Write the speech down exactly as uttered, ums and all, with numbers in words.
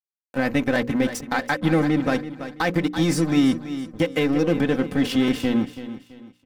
And I think that I could make, I, I, you know what I mean? Like, I could easily get a little bit of appreciation